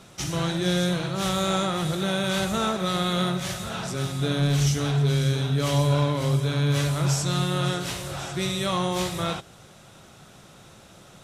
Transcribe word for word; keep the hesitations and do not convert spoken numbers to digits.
مایه اهل حرم زنده شده یاد حسن بیامد